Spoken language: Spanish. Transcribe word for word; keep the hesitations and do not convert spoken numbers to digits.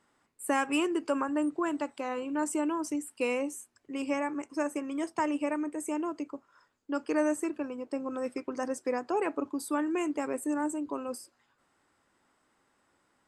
sabiendo y tomando en cuenta que hay una cianosis que es ligeramente, o sea, si el niño está ligeramente cianótico, no quiere decir que el niño tenga una dificultad respiratoria, porque usualmente a veces nacen con los